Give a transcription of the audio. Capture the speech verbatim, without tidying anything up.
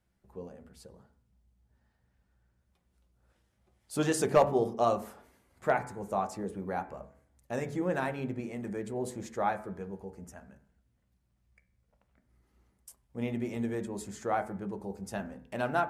Aquila and Priscilla. So just a couple of practical thoughts here as we wrap up. I think you and I need to be individuals who strive for biblical contentment. We need to be individuals who strive for biblical contentment. And I'm not